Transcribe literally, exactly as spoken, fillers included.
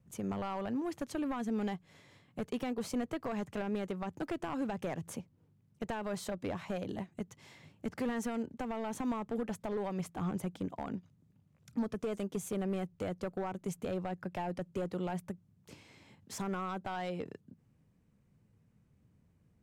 siinä mä laulan. Muistan, että se oli vaan semmoinen, että ikään kuin siinä tekohetkellä mä mietin vaan, että okei, tää on hyvä kertsi. Ja tää voisi sopia heille. Että et kyllähän se on tavallaan samaa puhdasta luomistahan sekin on. Mutta tietenkin siinä miettii, että joku artisti ei vaikka käytä tietynlaista sanaa tai